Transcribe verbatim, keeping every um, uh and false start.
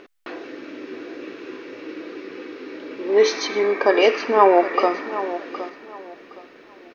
властелин колец на окко